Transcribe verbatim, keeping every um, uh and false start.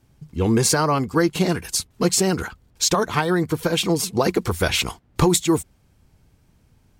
you'll miss out on great candidates like Sandra. Start hiring professionals like a professional. Post your